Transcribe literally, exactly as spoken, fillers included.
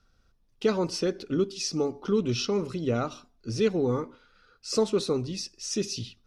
quarante-sept lotissement Clos de Chambriard, zéro un, cent soixante-dix Cessy